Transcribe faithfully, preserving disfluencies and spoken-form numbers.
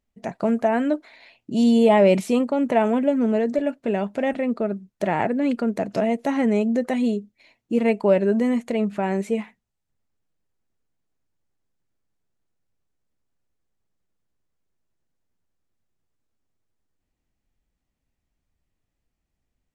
estás contando y a ver si encontramos los números de los pelados para reencontrarnos y contar todas estas anécdotas y, y recuerdos de nuestra infancia.